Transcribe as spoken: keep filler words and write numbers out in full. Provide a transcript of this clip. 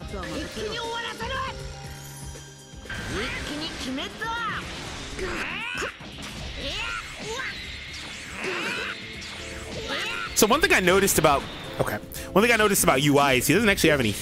一気に終わらせる。一気に決めた。いや、うわ。So one thing I noticed about okay, one thing I noticed about U I is he doesn't actually have any